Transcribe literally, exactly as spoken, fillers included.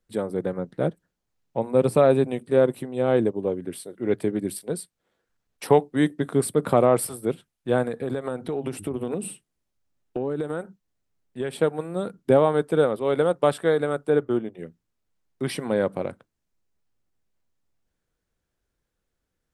yapacağınız elementler. Onları sadece nükleer kimya ile bulabilirsiniz, üretebilirsiniz. Çok büyük bir kısmı kararsızdır. Yani elementi oluşturdunuz. O element yaşamını devam ettiremez. O element başka elementlere bölünüyor. Işınma yaparak.